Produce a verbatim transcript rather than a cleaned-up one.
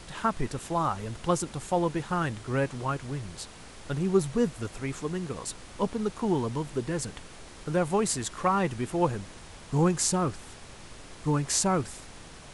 happy to fly and pleasant to follow behind great white wings, and he was with the three flamingos, up in the cool above the desert, and their voices cried before him, "Going south, going south,